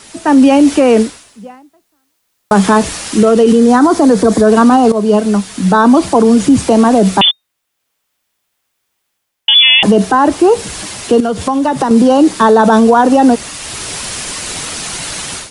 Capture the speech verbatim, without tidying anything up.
También que ya empezamos a trabajar, lo delineamos en nuestro programa de gobierno. Vamos por un sistema de, par- de parques que nos ponga también a la vanguardia.